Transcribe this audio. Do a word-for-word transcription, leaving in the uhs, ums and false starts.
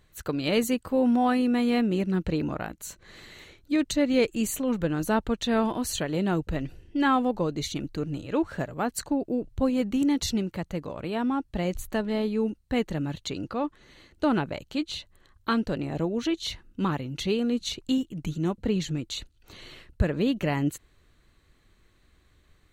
hrvatskom jeziku. Moje ime je Mirna Primorac. Jučer je i službeno započeo Australian Open. Na ovogodišnjem turniru Hrvatsku u pojedinačnim kategorijama predstavljaju Petra Marčinko, Dona Vekić, Antonija Ružić, Marin Čilić i Dino Prižmić. Prvi Grand